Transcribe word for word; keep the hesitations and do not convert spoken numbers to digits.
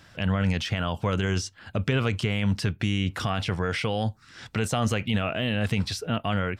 and running a channel where there's a bit of a game to be controversial, but it sounds like, you know, and I think just on our